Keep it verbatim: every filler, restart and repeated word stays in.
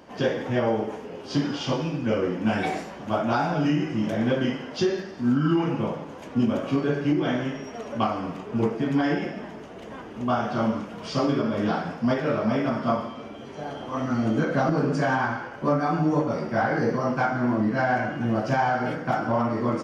chạy theo sự sống đời này, và đáng lý thì anh đã bị chết luôn rồi, nhưng mà Chúa đã cứu anh ấy bằng một cái máy ba trăm sáu mươi lăm ngày lại. Máy đó là máy năm trăm. Con rất cảm ơn cha, con đã mua bảy cái để con tặng cho mọi người ra, nhưng mà cha tặng con thì con